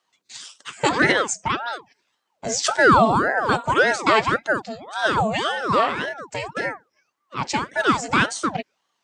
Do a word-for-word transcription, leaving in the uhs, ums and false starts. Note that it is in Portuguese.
Mas, pra mim, existe uma curiosidade um pouquinho, entendeu? Eu tinha uma curiosidade sobre